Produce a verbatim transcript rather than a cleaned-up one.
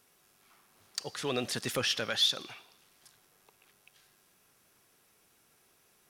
Och från den trettioförsta versen.